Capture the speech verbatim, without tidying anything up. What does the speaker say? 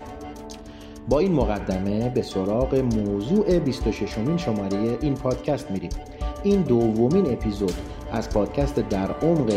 با این مقدمه به سراغ موضوع بیست و ششمین شماره این پادکست میریم. این دومین اپیزود از پادکست در عمق